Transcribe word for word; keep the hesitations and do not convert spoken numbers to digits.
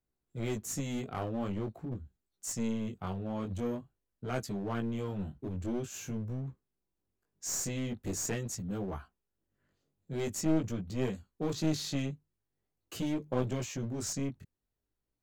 retí àwọn yòókù ti àwọn ọjọ́ láti wà ní ọ̀run. Òjò ṣubú sí pẹ̀sẹ́ǹtì mẹ́wàá. Retí òjò díẹ̀. Ó ṣeé ṣe kí ọjọ́ ṣubú sí